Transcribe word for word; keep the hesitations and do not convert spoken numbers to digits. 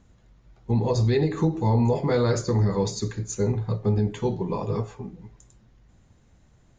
Um aus wenig Hubraum noch mehr Leistung herauszukitzeln, hat man den Turbolader erfunden.